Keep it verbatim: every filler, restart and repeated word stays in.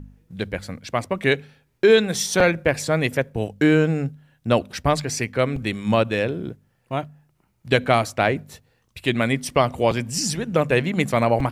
de personnes. Je pense pas qu'une seule personne est faite pour une autre. Je pense que c'est comme des modèles ouais. de casse-tête, puis qu'une manière, tu peux en croiser dix-huit dans ta vie, mais tu vas en avoir